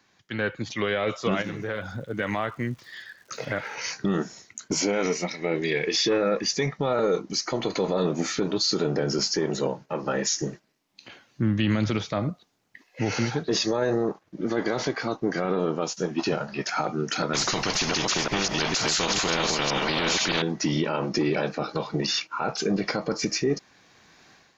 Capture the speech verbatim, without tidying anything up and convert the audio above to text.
Ich bin da jetzt nicht loyal zu einem mhm. der, der Marken. Ja. Hm. Selbe Sache bei mir. Ich, äh, ich denke mal, es kommt doch darauf an, wofür nutzt du denn dein System so am meisten? Wie meinst du das damit? Wofür nicht? Ich meine, weil Grafikkarten, gerade was Nvidia angeht, haben teilweise Kompatibilität mit Software oder Spielen, die A M D einfach noch nicht hat in der Kapazität.